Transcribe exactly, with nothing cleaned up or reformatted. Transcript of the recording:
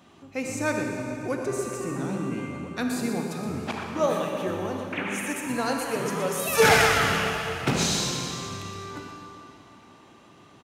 Hey, Seven, what does sixty-nine mean? M C won't tell me. Well, my pure one, sixty-nine stands for